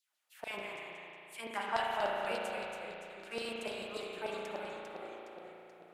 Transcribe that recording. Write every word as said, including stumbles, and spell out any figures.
Friend, send the heart vibrator, create a unique